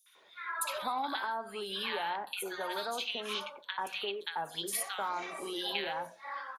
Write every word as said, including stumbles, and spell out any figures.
Home of Leia is a little changed update of Livestrong Leia.